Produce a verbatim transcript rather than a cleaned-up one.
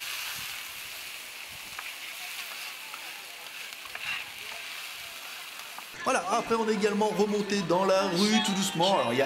Voilà, après on est également remonté dans la rue tout doucement. Alors, il y a